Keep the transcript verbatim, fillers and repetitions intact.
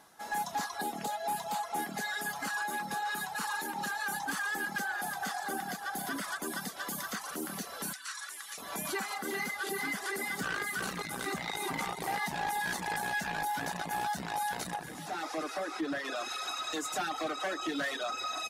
It's time for the percolator. It's time for the percolator.